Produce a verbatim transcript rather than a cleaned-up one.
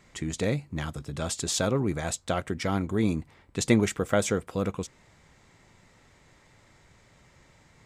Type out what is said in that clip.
Tuesday, now that the dust has settled, we've asked Doctor John Green, Distinguished Professor of Political